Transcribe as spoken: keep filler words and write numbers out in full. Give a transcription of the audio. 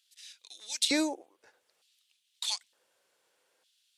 Would you...